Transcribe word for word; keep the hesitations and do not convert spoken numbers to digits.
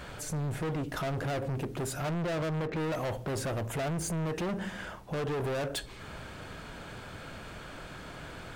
Für die Krankheiten gibt es andere Mittel, auch bessere Pflanzenmittel. Heute wird